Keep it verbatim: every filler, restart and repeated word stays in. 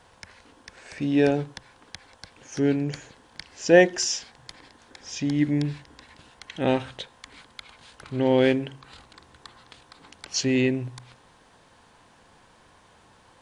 vier, fünf, sechs, sieben, acht, neun, zehn,